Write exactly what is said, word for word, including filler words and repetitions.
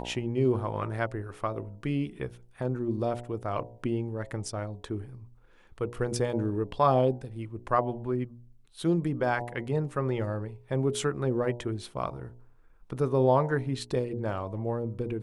She knew how unhappy her father would be if Andrew left without being reconciled to him. But Prince Andrew replied that he would probably soon be back again from the army and would certainly write to his father, but that the longer he stayed now, the more embittered